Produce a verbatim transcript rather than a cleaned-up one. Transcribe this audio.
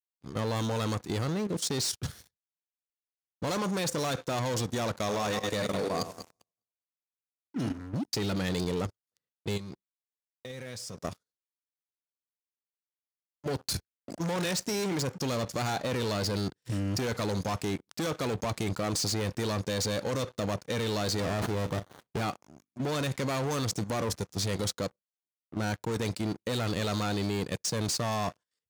Me ollaan molemmat ihan niinku siis... Molemmat meistä laittaa housut jalkaan laaja kerrallaan. Mm-hmm. Sillä meiningillä. Niin ei ressata. Mut monesti ihmiset tulevat vähän erilaisen mm. työkalupaki, työkalupakin kanssa siihen tilanteeseen, odottavat erilaisia asioita. Ja mua on ehkä vähän huonosti varustettu siihen, koska mä kuitenkin elän elämääni niin, että sen saa